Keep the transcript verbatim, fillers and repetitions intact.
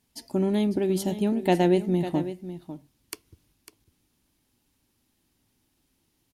con una improvisación cada vez mejor.